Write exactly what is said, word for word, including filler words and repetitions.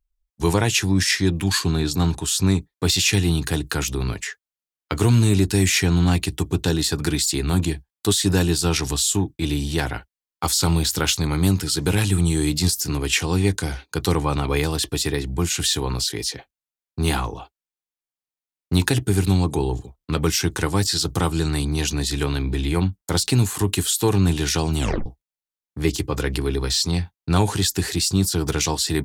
Выворачивающие душу наизнанку сны посещали Никаль каждую ночь. Огромные летающие анунаки то пытались отгрызть ей ноги, то съедали заживо Су или Яра, а в самые страшные моменты забирали у нее единственного человека, которого она боялась потерять больше всего на свете — Ниала. Никаль повернула голову. На большой кровати, заправленной нежно-зеленым бельем, раскинув руки в стороны, лежал Ниал. Веки подрагивали во сне, на охристых ресницах дрожал серебряный